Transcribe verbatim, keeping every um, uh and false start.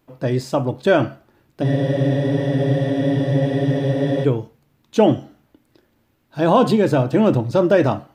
第十六章，第做鐘。喺開始嘅時候，請我同心低頭，